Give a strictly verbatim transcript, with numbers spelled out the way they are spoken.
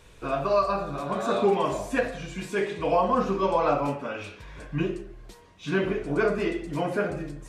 Attends, attends, avant que ça commence, certes je suis sec, normalement je devrais avoir l'avantage. Mais j'ai l'impression, regardez, ils vont faire des,